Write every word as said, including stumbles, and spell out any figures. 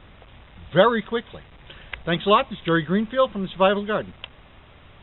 very quickly. Thanks a lot. This is Jerry Greenfield from the Survival Garden.